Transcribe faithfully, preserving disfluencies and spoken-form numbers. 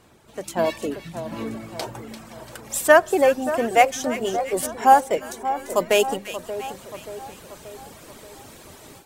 The turkey. Circulating convection heat is perfect for baking.